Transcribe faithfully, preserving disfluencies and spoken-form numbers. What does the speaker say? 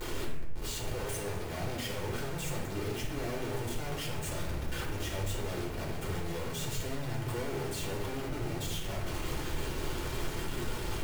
Support for the Morning Show comes from the H B L Local Scholarship Fund, which helps allow entrepreneurs sustain and grow its local